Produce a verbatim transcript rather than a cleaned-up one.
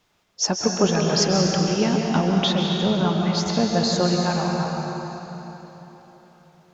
S'ha proposat la seva autoria a un seguidor del mestre de Sorigarola.